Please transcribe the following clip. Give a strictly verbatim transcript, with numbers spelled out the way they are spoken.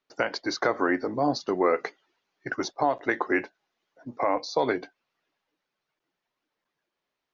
That discovery the masterwork: it was part liquid and part solid.